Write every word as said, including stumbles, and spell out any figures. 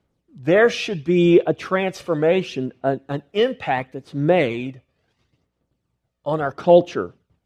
there should be a transformation, an, an impact that's made on our culture.